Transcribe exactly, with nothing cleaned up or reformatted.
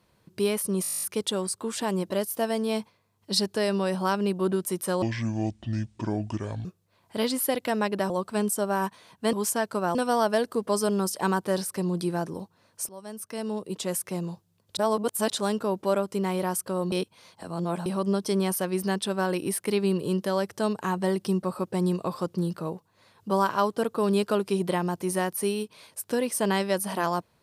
piesni, skečov, skúšanie, predstavenie, že to je môj hlavný budúci celoživotný program. Režisérka Magda Lokvencová Ven Husáková venovala veľkú pozornosť amatérskému divadlu, slovenskému i českému. Čalobo sa členkou poroty na Jiráskovom jej hodnotenia sa vyznačovali iskrivým intelektom a veľkým pochopením ochotníkov. Bola autorkou niekoľkých dramatizácií, z ktorých sa najviac hrala